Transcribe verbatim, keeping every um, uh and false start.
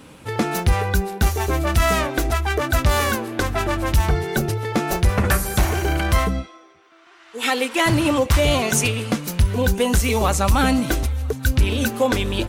Hali gani mpenzi, mpenzi wa zamani, niliko mimi